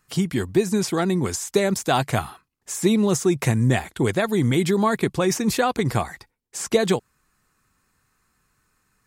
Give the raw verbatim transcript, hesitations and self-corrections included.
Keep your business running with Stamps dot com. Seamlessly connect with every major marketplace and shopping cart. Schedule